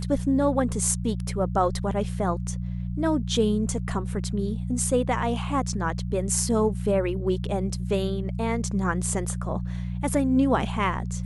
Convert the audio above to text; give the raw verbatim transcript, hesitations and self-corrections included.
with no one to speak to about what I felt, no Jane to comfort me and say that I had not been so very weak and vain and nonsensical as I knew I had.